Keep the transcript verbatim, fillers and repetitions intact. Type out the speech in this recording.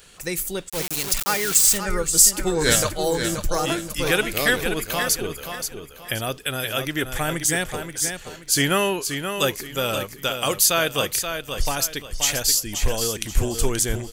They flipped like the entire center of the store yeah. into all yeah. new products. You, you got to be careful with Costco. With Costco. And I'll and I, I'll give you a prime example. So you know, so you know, like the the outside like plastic chests that you probably like you pull toys in.